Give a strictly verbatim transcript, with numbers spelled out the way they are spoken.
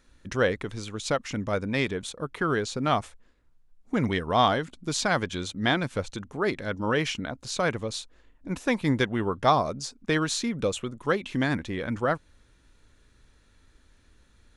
Drake of his reception by the natives are curious enough. When we arrived, the savages manifested great admiration at the sight of us, and thinking that we were gods, they received us with great humanity and reverence.